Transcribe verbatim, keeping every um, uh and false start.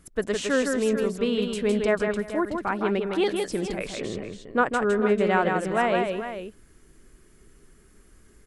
But the surest means will be to endeavor to fortify him against temptation, not to remove it out of his way.